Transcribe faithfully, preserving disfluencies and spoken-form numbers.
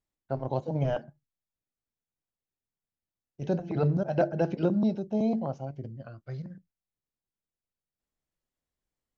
Kamar kosongnya itu ada filmnya, ada ada filmnya itu teh. Nggak salah filmnya apa ya?